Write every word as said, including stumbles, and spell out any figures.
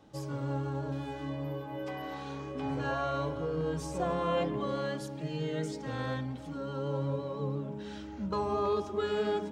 Thou whose side was pierced and flowed, both with